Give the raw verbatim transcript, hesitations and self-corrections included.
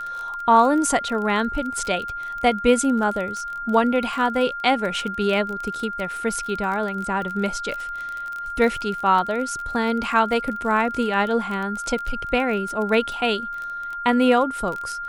all in such a rampant state that busy mothers wondered how they ever should be able to keep their frisky darlings out of mischief. Thrifty fathers planned how they could bribe the idle hands to pick berries or rake hay, and the old folks